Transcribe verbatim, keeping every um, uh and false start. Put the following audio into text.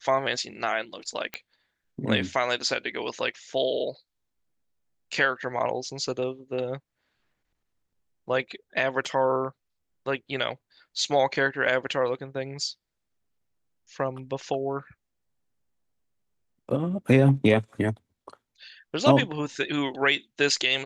Final Fantasy nine looked like when they Mm. finally decided to go with like full character models instead of the like avatar, like you know, small character avatar looking things from before. Uh, yeah, yeah, yeah. There's a lot of Oh, people who th who rate this game